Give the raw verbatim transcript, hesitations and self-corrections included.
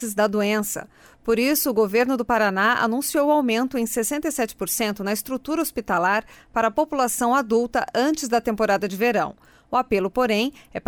da doença. Por isso, o governo do Paraná anunciou aumento em sessenta e sete por cento na estrutura hospitalar para a população adulta antes da temporada de verão. O apelo, porém, é